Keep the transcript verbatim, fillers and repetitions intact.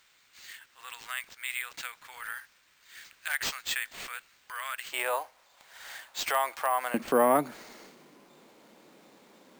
A little length medial toe quarter. Excellent shaped foot. Broad heel. Strong prominent frog.